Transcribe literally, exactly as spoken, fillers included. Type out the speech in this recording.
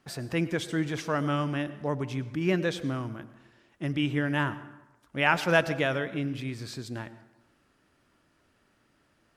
Listen, think this through just for a moment. Lord, would you be in this moment and be here now? We ask for that together in Jesus' name.